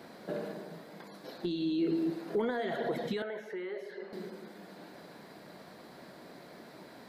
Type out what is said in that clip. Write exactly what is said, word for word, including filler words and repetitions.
Y una de las cuestiones es